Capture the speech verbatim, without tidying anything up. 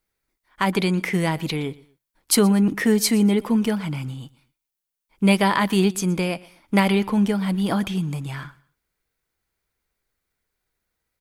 아들은 그 아비를, 종은 그 주인을 공경하나니 내가 아비일진데 나를 공경함이 어디 있느냐.